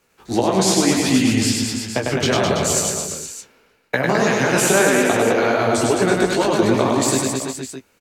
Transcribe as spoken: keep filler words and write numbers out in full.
long-sleeve tees, and pajamas. Am I? I gotta say, I, I was looking at the clothing, obviously.